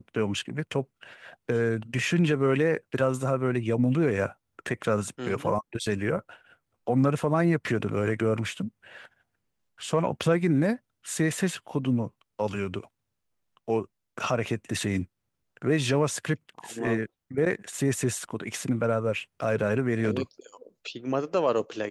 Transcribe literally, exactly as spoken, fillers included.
zıplıyormuş gibi. Top e, düşünce böyle biraz daha böyle yamuluyor ya. Tekrar Hı zıplıyor hı. falan, düzeliyor. Onları falan yapıyordu, böyle görmüştüm. Sonra o pluginle C S S kodunu alıyordu. O hareketli şeyin. Ve JavaScript Ama e, ve C S S kodu ikisini beraber ayrı ayrı veriyordu. evet, Figma'da da var o plugin.